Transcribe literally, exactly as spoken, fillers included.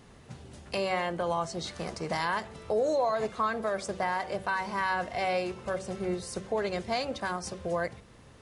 And the law says you can't do that. Or the converse of that, if I have a person who's supporting and paying child support,